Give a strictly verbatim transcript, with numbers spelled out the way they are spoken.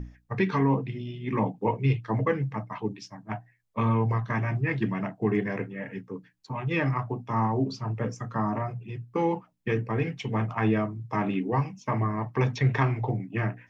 Tapi kalau di Lombok nih, kamu kan empat tahun di sana, eh, makanannya gimana kulinernya itu? Soalnya yang aku tahu sampai sekarang itu ya paling cuman ayam taliwang sama peleceng kangkungnya.